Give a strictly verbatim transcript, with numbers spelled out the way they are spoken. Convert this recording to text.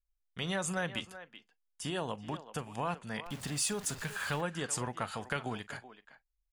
Меня знобит. Тело будто ватное и трясется, как холодец в руках алкоголика.